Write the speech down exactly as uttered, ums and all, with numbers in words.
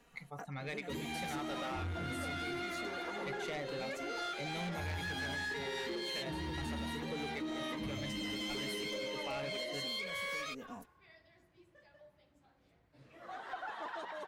che è fatta magari condizionata da eccetera, e non magari totalmente, cioè, basata su quello che effettivamente avresti potuto fare.